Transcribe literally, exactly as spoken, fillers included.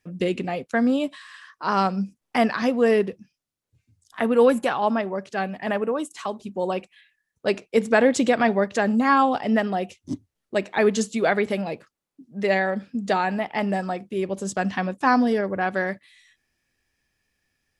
a big night for me. Um, and I would, I would always get all my work done. And I would always tell people like, like, it's better to get my work done now. And then like, like I would just do everything like they're done and then like be able to spend time with family or whatever.